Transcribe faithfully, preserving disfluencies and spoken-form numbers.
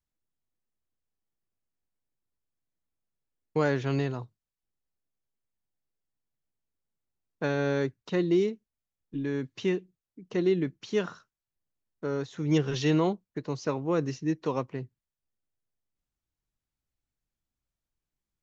Ouais, j'en ai là. Euh, quel est le pire, quel est le pire euh, souvenir gênant que ton cerveau a décidé de te rappeler?